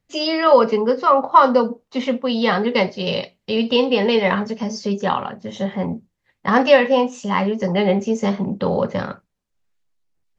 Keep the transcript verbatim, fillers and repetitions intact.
肌肉整个状况都就是不一样，就感觉有一点点累了，然后就开始睡觉了，就是很，然后第二天起来就整个人精神很多这样。